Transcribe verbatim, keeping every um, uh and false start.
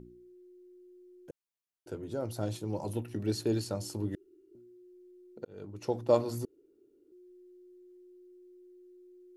Tabii canım, sen şimdi bu azot gübresi verirsen sıvı gübre, e, bu çok daha hızlı